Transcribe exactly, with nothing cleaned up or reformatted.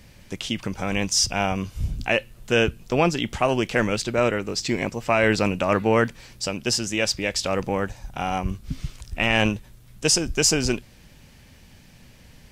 the Keep components. Um, I, the the ones that you probably care most about are those two amplifiers on a daughter board. So this is the S B X daughter board, um, and this is this is an